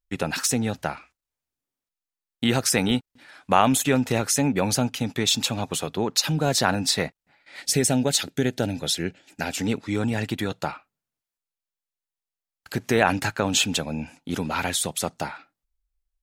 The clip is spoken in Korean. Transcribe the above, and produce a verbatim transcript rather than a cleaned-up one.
있던 학생이었다. 이 학생이 마음수련 대학생 명상캠프에 신청하고서도 참가하지 않은 채 세상과 작별했다는 것을 나중에 우연히 알게 되었다. 그때의 안타까운 심정은 이루 말할 수 없었다.